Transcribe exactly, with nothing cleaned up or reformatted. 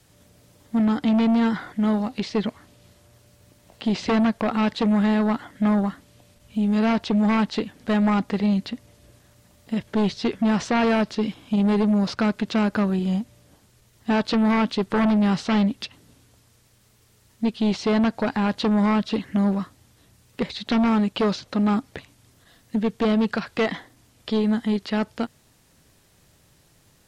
Una inenia noa isiru. Kisena kwa ache muhewa noa. Imerachi muhachi pe materinichi. E pichi miasayachi imeri muskaki chakawiye. Ache muhachi poni miasainichi. Nikisena kwa ache muhachi noa. Kehchitanani kioseto napi. Nipipiemi kahke kiina ichatta.